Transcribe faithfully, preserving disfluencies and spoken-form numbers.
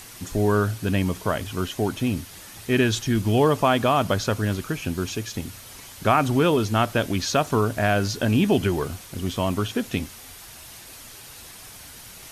for the name of Christ. Verse fourteen. It is to glorify God by suffering as a Christian. Verse sixteen. God's will is not that we suffer as an evildoer, as we saw in verse fifteen.